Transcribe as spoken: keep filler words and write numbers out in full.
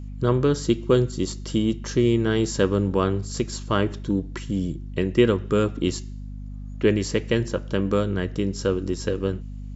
Number sequence is T three nine seven one six five two P and date of birth is twenty-second September nineteen seventy-seven.